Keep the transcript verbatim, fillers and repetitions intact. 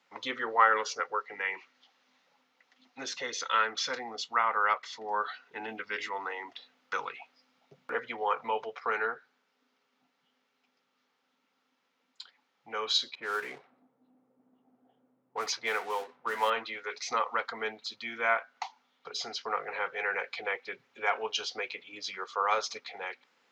and give your wireless network a name. In this case, I'm setting this router up for an individual named Billy. Whatever you want, mobile printer, no security. Once again, it will remind you that it's not recommended to do that, but since we're not going to have internet connected, that will just make it easier for us to connect